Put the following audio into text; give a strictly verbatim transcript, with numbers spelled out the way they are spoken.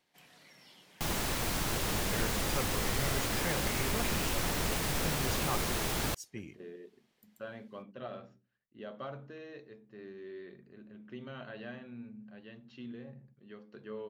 Eh, están encontradas. Y aparte, este, el, el clima allá en, allá en Chile, yo, est- yo